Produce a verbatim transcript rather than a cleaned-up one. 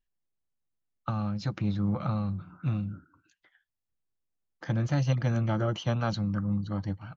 嗯、就比如嗯嗯，可能在线跟人聊聊天那种的工作，对吧？